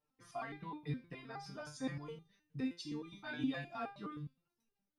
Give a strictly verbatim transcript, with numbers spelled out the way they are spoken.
Fajro entenas la semojn de ĉiuj aliaj aĵoj.